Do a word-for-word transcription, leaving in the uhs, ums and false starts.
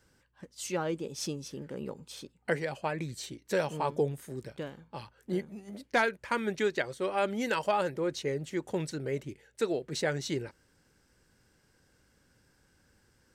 需要一点信心跟勇气，而且要花力气，这要花功夫的。嗯、对啊，你但他们就讲说啊，民进党花很多钱去控制媒体，这个我不相信了。